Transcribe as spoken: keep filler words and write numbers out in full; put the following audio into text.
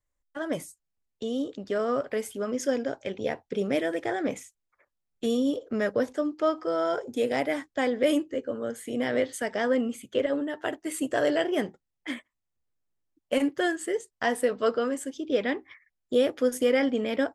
cada mes y yo recibo mi sueldo el día primero de cada mes. Y me cuesta un poco llegar hasta el veinte como sin haber sacado ni siquiera una partecita del arriendo. Entonces, hace poco me sugirieron que pusiera el dinero